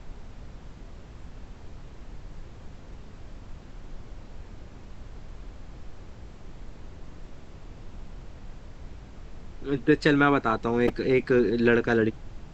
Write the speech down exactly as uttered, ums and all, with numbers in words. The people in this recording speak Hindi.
तो चल मैं बताता हूँ, एक एक लड़का लड़की